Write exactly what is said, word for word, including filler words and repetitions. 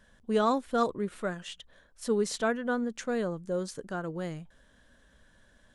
We all felt refreshed, so we started on the trail of those that got away.